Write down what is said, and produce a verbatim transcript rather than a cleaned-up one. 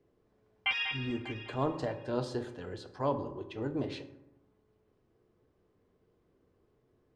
You could contact us if there is a problem with your admission.